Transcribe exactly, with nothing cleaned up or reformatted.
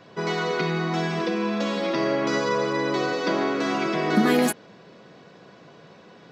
Minus